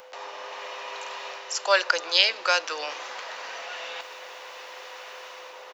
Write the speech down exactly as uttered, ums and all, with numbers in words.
сколько дней в году